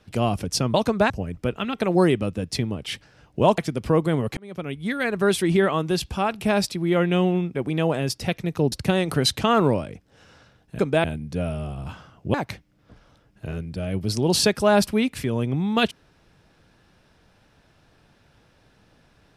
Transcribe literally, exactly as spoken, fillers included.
off at some welcome back point, but I'm not going to worry about that too much. Welcome to the program. We're coming up on a year anniversary here on this podcast. We are known that we know as Technical Kai and Chris Conroy. Welcome back and uh, back. And I was a little sick last week, feeling much.